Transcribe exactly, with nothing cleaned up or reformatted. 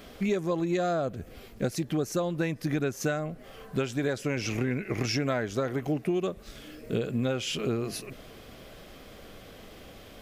e avaliar a situação da integração das direções regionais da agricultura nas